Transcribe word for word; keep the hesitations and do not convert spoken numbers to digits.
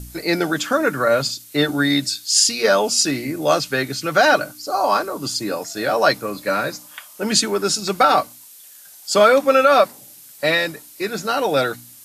In the return address, it reads C L C, Las Vegas, Nevada. So, oh, I know the C L C. I like those guys. Let me see what this is about. So I open it up, and it is not a letter